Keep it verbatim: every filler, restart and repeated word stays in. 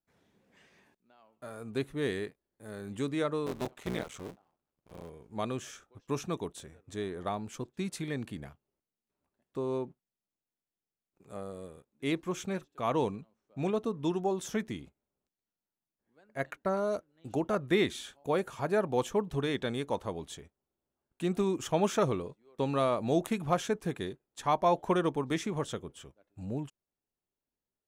দেখবে যদি আরো দক্ষিণে আসো, মানুষ প্রশ্ন করছে যে রাম সত্যিই ছিলেন কিনা। তো এই প্রশ্নের কারণ মূলত দুর্বল স্মৃতি। একটা গোটা দেশ কয়েক হাজার বছর ধরে এটা নিয়ে কথা বলছে, কিন্তু সমস্যা হলো তোমরা মৌখিক ভাষ্যের থেকে ছাপা অক্ষরের ওপর বেশি ভরসা করছো। মূল